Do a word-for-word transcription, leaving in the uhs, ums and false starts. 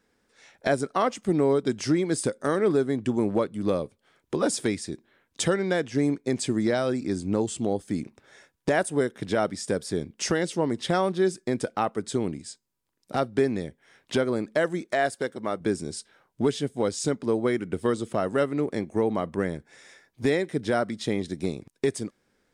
As an entrepreneur, the dream is to earn a living doing what you love. But let's face it, turning that dream into reality is no small feat. That's where Kajabi steps in, transforming challenges into opportunities. I've been there, juggling every aspect of my business, wishing for a simpler way to diversify revenue and grow my brand. Then Kajabi changed the game. It's an